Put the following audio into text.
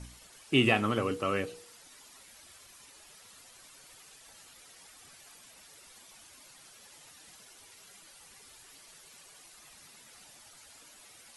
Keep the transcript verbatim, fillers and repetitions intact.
Y ya no me lo he vuelto a ver.